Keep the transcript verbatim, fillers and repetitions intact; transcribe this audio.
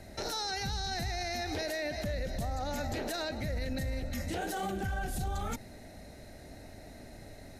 आया है मेरे ते भाग जागे ने जदों दा